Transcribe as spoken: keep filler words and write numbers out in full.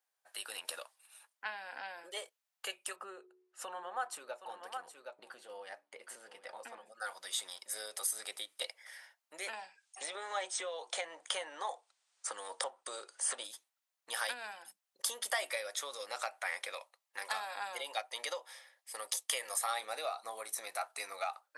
っていくねんけど、うんうん、で結局そのまま中学校の時も陸上をやって続けて、うん、その女の子と一緒にずっと続けていって、で、うん、自分は一応県県のそのトップスリーに入って、うん、近畿大会はちょうどなかったんやけど、なんか出れんかったんやけど、その県のさんいまでは上り詰めたっていうのが